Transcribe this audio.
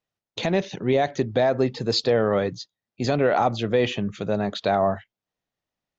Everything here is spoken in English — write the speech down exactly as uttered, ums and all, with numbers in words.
Kenneth reacted badly to the steroids. He's under observation for the next hour.